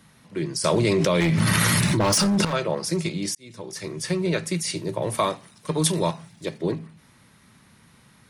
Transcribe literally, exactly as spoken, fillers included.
聯手應對。麻生太郎星期二試圖澄清一日之前嘅講法，佢補充話日本